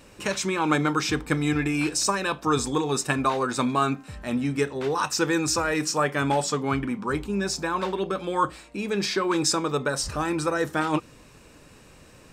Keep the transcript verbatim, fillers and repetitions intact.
Catch me on my membership community. Sign up for as little as ten dollars a month and you get lots of insights, like I'm also going to be breaking this down a little bit more, even showing some of the best times that I found.